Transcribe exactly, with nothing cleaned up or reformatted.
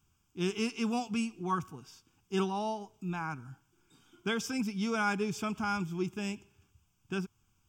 It, it, it won't be worthless. It'll all matter. There's things that you and I do sometimes we think, doesn't